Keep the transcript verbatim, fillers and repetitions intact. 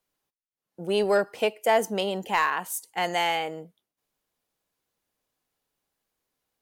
we were picked as main cast, and then